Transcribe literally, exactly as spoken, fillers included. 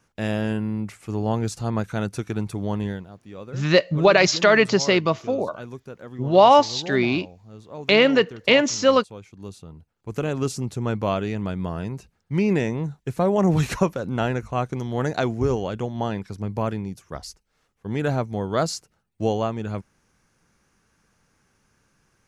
And for the longest time, I kind of took it into one ear and out the other. The, what I started to say before, I looked at Wall Street was, oh, and the and Silicon, so I should listen. But then I listened to my body and my mind. Meaning, if I want to wake up at nine o'clock in the morning, I will. I don't mind because my body needs rest. For me to have more rest will allow me to have